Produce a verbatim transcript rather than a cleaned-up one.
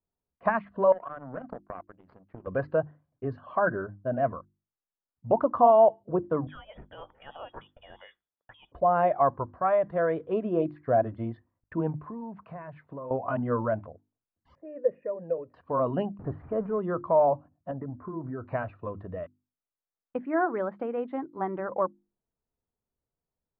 Cash flow on rental properties in Chula Vista is harder than ever. Book a call with the apply our proprietary eighty-eight strategies to improve cash flow on your rental. See the show notes for a link to schedule your call and improve your cash flow today. If you're a real estate agent, lender, or